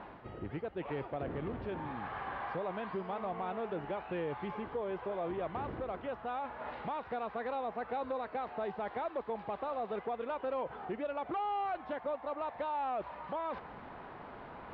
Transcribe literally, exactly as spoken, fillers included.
Y fíjate que para que luchen solamente un mano a mano, el desgaste físico es todavía más, pero aquí está Máscara Sagrada sacando la casta y sacando con patadas del cuadrilátero, y viene la plancha contra Black Cat. Más